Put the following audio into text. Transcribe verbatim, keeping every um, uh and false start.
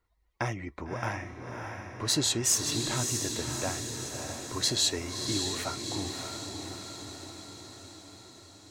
爱与不爱，不是谁死心塌地的等待，不是谁义无反顾。